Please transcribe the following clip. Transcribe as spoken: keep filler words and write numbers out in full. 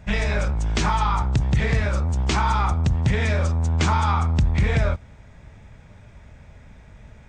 Hip hop, hip hop, hip hop, hip.